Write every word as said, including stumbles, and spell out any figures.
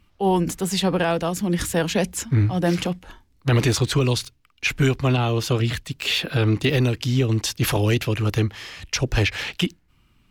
Und das ist aber auch das, was ich sehr schätze mhm. an diesem Job. Wenn man dir so zulässt, spürt man auch so richtig ähm, die Energie und die Freude, die du an diesem Job hast.